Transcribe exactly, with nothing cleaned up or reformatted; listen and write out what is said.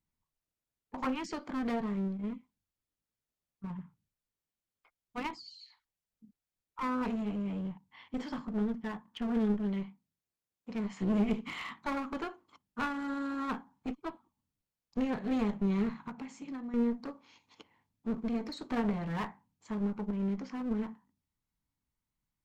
pokoknya sutradaranya, nah, pokoknya, oh iya iya iya, itu takut banget Kak, coba nonton deh, iya sendiri. Kalau aku tuh, eee, itu li lihatnya, apa sih namanya tuh, dia tuh sutradara sama pemainnya tuh sama.